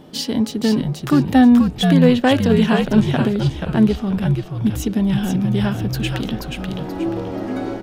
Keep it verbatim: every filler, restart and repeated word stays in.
Gut, dann spiele ich weiter die Harfe und habe ich angefangen, mit sieben Jahren die Harfe zu spielen.